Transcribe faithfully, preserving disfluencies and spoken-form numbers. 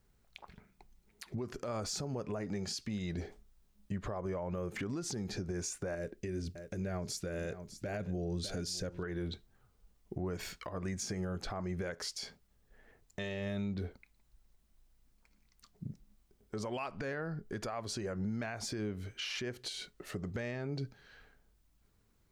with uh, somewhat lightning speed, you probably all know, if you're listening to this, that it is announced that announced Bad that Wolves Bad has Wolves. separated with our lead singer, Tommy Vext. And there's a lot there. It's obviously a massive shift for the band.